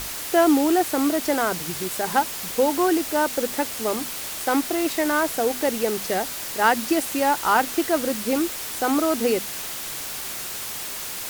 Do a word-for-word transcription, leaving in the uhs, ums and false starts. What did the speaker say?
मूलसंरचनाभिः सह भौगोलिकपृथक्त्वं, सम्प्रेषणासौकर्यं च राज्यस्य आर्थिकवृद्धिं संरोधयति।